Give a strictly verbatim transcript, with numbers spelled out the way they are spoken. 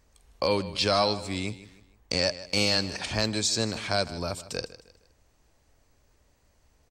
Ogilvy and Henderson had left it.